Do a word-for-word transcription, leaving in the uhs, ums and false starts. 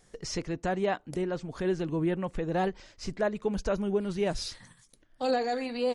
secretaria de las Mujeres del Gobierno Federal. Citlali, ¿cómo estás? Muy buenos días. Hola, Gaby, bien,